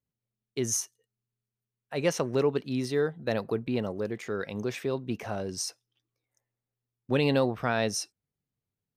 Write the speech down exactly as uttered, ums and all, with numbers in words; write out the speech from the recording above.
is, I guess, a little bit easier than it would be in a literature or English field because winning a Nobel Prize